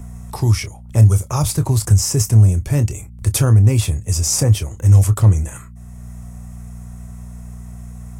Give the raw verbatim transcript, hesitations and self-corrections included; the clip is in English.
crucial, and with obstacles consistently impending, determination is essential in overcoming them.